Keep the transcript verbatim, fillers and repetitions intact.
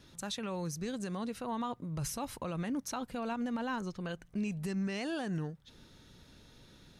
ההרצאה שלו הוא הסביר את זה מאוד יפה, הוא אמר, בסוף עולמנו צר כעולם נמלה, זאת אומרת, נדמה לנו